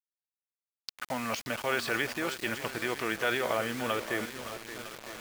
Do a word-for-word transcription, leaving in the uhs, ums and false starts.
con los mejores servicios, y nuestro objetivo prioritario ahora mismo, una vez que